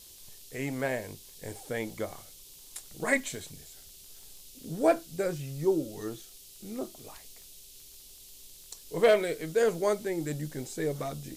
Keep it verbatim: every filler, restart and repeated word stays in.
Amen. And thank God. Righteousness. What does yours look like? Well, family, if there's one thing that you can say about